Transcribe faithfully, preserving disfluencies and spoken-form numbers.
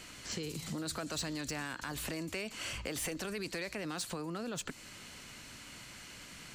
Sí, unos cuantos años ya al frente. El centro de Vitoria, que además fue uno de los